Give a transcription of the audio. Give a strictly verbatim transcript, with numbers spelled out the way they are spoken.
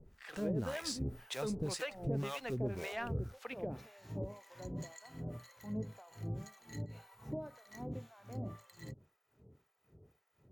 Very nice. Just un protecchia divina carnea frica.